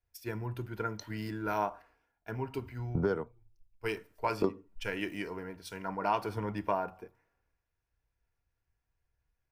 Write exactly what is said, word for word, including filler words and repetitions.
Sì, è molto più tranquilla, è molto più... Vero? Poi quasi, cioè io, io ovviamente sono innamorato e sono di parte.